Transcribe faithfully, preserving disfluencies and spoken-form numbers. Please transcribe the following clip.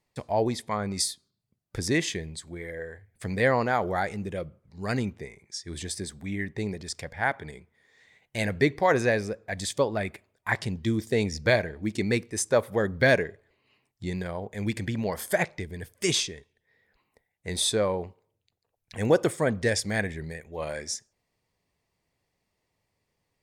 to always find these positions where from there on out, where I ended up running things, it was just this weird thing that just kept happening. And a big part of that is I just felt like I can do things better. We can make this stuff work better, you know, and we can be more effective and efficient. And so, and what the front desk manager meant was,